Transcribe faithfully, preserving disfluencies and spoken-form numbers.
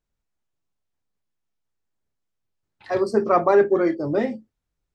Aí você trabalha por aí também?